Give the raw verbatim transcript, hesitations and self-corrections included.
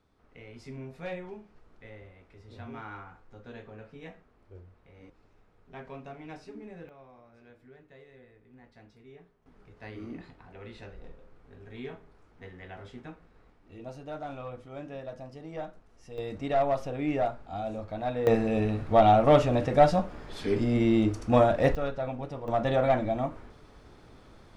Eh, hicimos un Facebook eh, que se uh-huh. llama Totoro Ecología. Sí. Eh, la contaminación viene de lo, de lo efluente ahí de, de una chanchería que está ahí uh-huh. a la orilla de, del río, del, del arroyito. Eh, no se tratan los efluentes de la chanchería, se tira agua servida a los canales, de, bueno, al arroyo en este caso. Sí. Y bueno, esto está compuesto por materia orgánica, ¿no?